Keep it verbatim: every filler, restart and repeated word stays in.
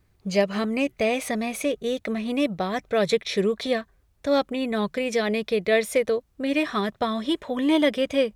जब हमने तय समय से एक महीने बाद प्रोजेक्ट शुरू किया तो अपनी नौकरी जाने के डर से तो मेरे हाथ पाँव ही फूलने लगे थे।